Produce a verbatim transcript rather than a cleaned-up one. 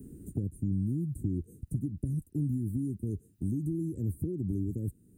steps you need to to get back into your vehicle legally and affordably with our